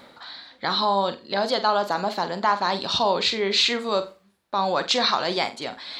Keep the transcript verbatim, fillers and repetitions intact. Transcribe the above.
然后了解到了咱们法轮大法以后，是师傅帮我治好了眼睛，